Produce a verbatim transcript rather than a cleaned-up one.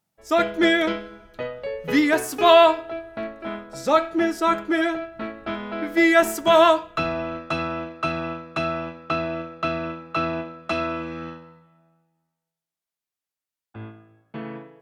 Sagt mir, wie es war. Sagt mir, sagt mir, wie es war.